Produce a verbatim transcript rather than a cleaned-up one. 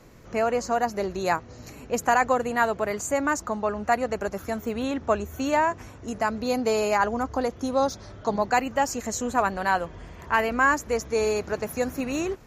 peores horas del día. Estará coordinado por el SEMAS con voluntarios de Protección Civil, Policía y también de algunos colectivos como Cáritas y Jesús Abandonado. Además, desde Protección Civil